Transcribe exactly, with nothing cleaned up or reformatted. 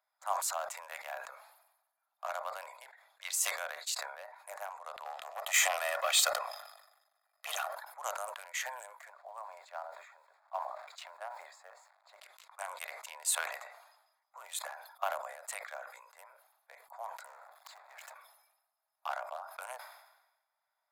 Tam saatinde geldim. Arabadan inip bir sigara içtim ve neden burada olduğumu düşünmeye başladım. Bir an buradan dönüşün mümkün olamayacağını düşündüm. Ama içimden bir ses çekip gitmem gerektiğini söyledi. Bu yüzden arabaya tekrar bindim ve kontağı çevirdim. Araba öne